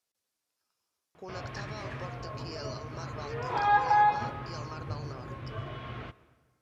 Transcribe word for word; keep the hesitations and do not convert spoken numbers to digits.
Connectava el port de Kiel al mar Bàltic, l'Elba i el mar del Nord.